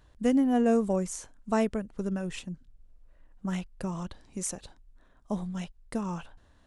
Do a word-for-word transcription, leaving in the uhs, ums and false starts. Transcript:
Then in a low voice, vibrant with emotion, "My God," he said. "Oh, my God!"